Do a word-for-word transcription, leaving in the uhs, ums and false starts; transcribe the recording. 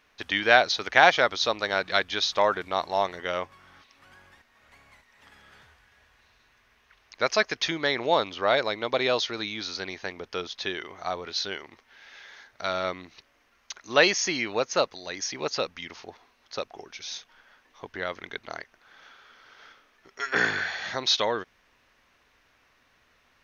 to do that. So the Cash App is something I, I just started not long ago. That's like the two main ones, right? Like nobody else really uses anything but those two, I would assume. Um, Lacey, what's up, Lacey? What's up, beautiful? What's up, gorgeous? Hope you're having a good night. I'm starving.